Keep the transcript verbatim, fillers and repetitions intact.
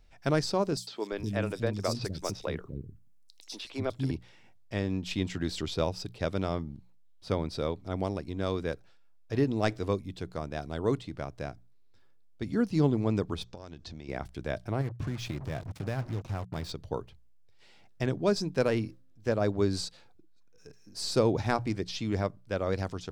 And I saw this woman at an event about six months later. And she came up to me and she introduced herself, said, Kevin, I'm so-and-so. I want to let you know that I didn't like the vote you took on that, and I wrote to you about that. But you're the only one that responded to me after that, and I appreciate that. And for that, you'll have my support. And it wasn't that I that I was so happy that she would have that I would have her support.